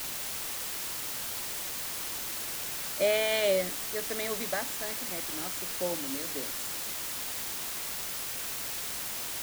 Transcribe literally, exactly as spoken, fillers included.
É, eu também ouvi bastante rap. Nossa, como, meu Deus.